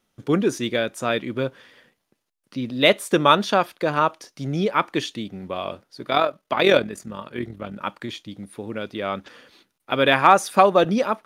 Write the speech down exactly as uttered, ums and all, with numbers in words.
Bundesliga-Zeit über die letzte Mannschaft gehabt, die nie abgestiegen war. Sogar Bayern ist mal irgendwann abgestiegen vor hundert Jahren. Aber der H S V war nie ab